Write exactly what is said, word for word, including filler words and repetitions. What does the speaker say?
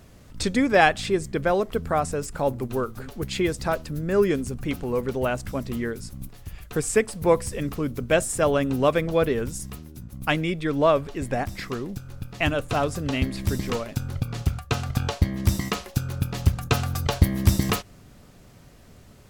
To do that, she has developed a process called The Work, which she has taught to millions of people over the last twenty years. Her six books include the best-selling Loving What Is, I Need Your Love, Is That True?, and A Thousand Names for Joy.